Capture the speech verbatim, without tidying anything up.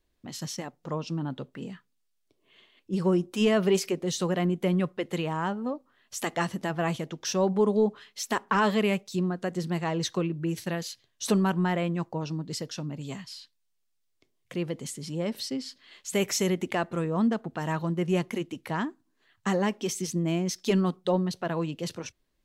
μέσα σε απρόσμενα τοπία. Η γοητεία βρίσκεται στο γρανιτένιο Πετριάδο, στα κάθετα βράχια του Ξόμπουργου, στα άγρια κύματα της Μεγάλης Κολυμπήθρας, στον μαρμαρένιο κόσμο της εξωμεριάς. Κρύβεται στις γεύσεις, στα εξαιρετικά προϊόντα που παράγονται διακριτικά, αλλά και στις νέες καινοτόμες παραγωγικές προσπάθειες.